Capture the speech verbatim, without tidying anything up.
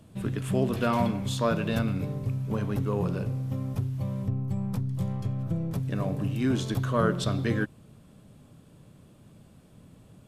If we could fold it down and slide it in, and away we go with it. You know, we use the carts on bigger